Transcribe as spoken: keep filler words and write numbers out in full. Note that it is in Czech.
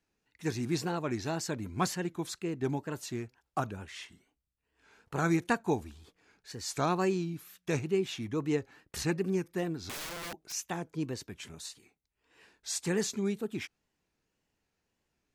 kteří vyznávali zásady masarykovské demokracie a další. Právě takoví se stávají v tehdejší době předmětem státní bezpečnosti. Stělesňují totiž